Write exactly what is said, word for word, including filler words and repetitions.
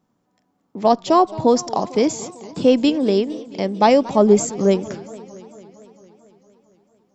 Rochor Post Office, Tebing Lane and Biopolis Link.